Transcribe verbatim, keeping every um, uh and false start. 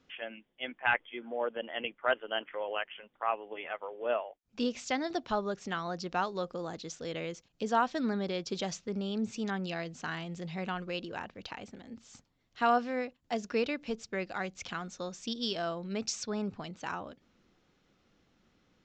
impact you more than any presidential election probably ever will. The extent of the public's knowledge about local legislators is often limited to just the names seen on yard signs and heard on radio advertisements. However, as Greater Pittsburgh Arts Council C E O Mitch Swain points out,